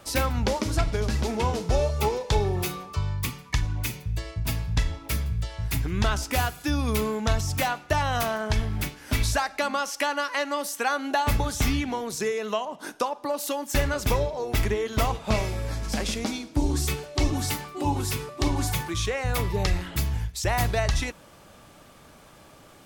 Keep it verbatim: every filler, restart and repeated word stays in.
Você é um bom saber, um robô. Masca tu, masca tam. Saka maskana eno stranda, bo Simon zelo. Toplo sonce nas bo ogrelo. Sai šeni pust, pust, pust, pust. Prišel je, sebe či